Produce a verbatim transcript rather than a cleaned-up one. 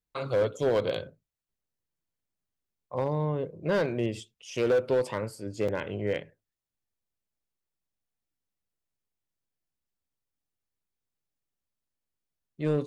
合作的。哦，那你学了多长时间啊？音乐？幼